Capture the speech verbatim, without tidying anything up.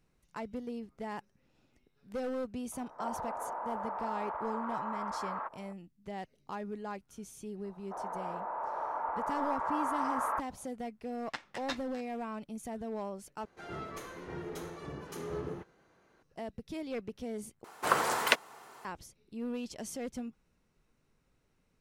I believe that there will be some aspects that the guide will not mention and that I would like to see with you today. The Tower of Pisa has steps that go all the way around inside the walls. Up uh, peculiar because you reach a certain